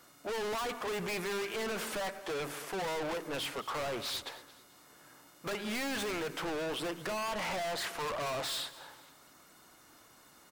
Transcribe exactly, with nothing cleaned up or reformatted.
will likely be very ineffective for a witness for Christ. But using the tools that God has for us